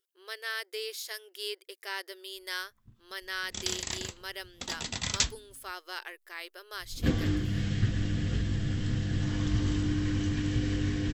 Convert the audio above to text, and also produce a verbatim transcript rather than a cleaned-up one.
ꯃꯟꯅꯥ ꯗꯦ ꯁꯪꯒꯤꯠ ꯑꯦꯀꯥꯗꯦꯃꯤꯅ ꯃꯟꯅꯥ ꯗꯦꯒꯤ ꯃꯔꯝꯗ ꯃꯄꯨꯡ ꯐꯥꯕ ꯑꯥꯔꯀꯥꯏꯚ ꯑꯃ ꯁꯦꯝꯒꯠꯂꯤ꯫